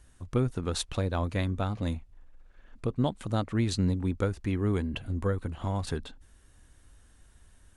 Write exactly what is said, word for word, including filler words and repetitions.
Both of us played our game badly, but not for that reason need we both be ruined and broken-hearted.